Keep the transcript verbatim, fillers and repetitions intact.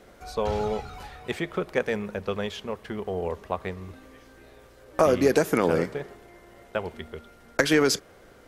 So, if you could get in a donation or two or plug in. Oh yeah, definitely. Charity, that would be good. Actually, I was